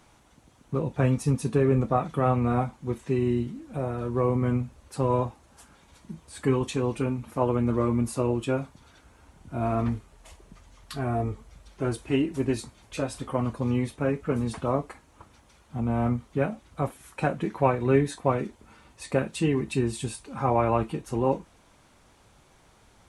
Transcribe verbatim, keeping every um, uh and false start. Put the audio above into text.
little painting to do in the background there with the uh, Roman tour, school children following the Roman soldier. Um, um, there's Pete with his Chester Chronicle newspaper and his dog, and um, yeah, I've kept it quite loose, quite sketchy, which is just how I like it to look.